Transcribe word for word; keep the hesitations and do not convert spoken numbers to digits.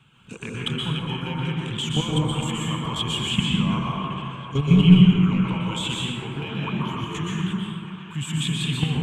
électronique soit transmis un processus similaire, on nie longtemps possible pour les culte, plus successivement